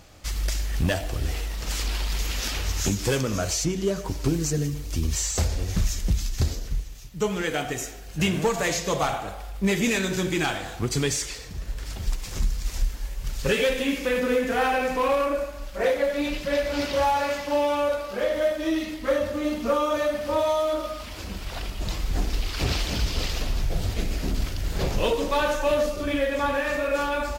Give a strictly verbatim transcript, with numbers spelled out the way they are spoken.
Napoli. Intrăm în Marsilia cu pânzele întinse. Domnule Dantes, din port a ieșit o barcă. Ne vine în întâmpinare. Mulțumesc. Pregătit pentru intrare în port. Pregătit pentru intrare în port. Pregătit pentru intrare în port. Ocupați posturile de manevră.